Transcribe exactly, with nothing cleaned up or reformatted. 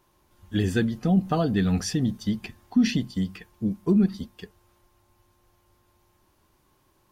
Les habitants parlent des langues sémitiques, couchitiques ou omotiques.